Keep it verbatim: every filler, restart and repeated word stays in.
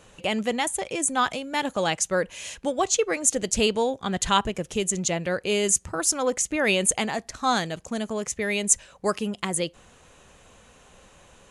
And Vanessa is not a medical expert, but what she brings to the table on the topic of kids and gender is personal experience and a ton of clinical experience working as a